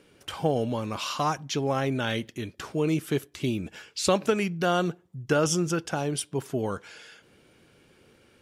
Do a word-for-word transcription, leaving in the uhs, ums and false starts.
home on a hot July night in twenty fifteen, something he'd done dozens of times before.